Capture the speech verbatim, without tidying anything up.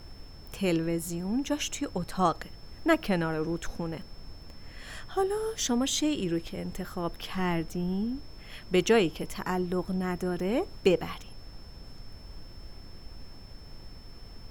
تلویزیون جاش توی اتاقه، نه کنار رودخونه. حالا شما شیئی رو که انتخاب کردین به جایی که تعلق نداره ببرین.